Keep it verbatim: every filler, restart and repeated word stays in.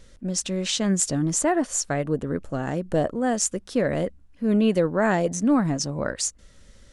Mister Shenstone is satisfied with the reply, but less the curate, who neither rides nor has a horse.